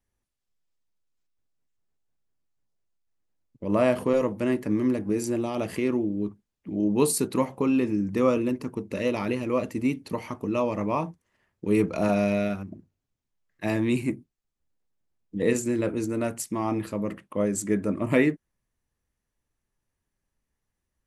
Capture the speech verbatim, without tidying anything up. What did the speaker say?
والله يا اخويا ربنا يتمم لك باذن الله على خير و... وبص تروح كل الدول اللي انت كنت قايل عليها الوقت دي تروحها كلها ورا بعض ويبقى. امين. باذن الله باذن الله تسمع عني خبر كويس جدا قريب.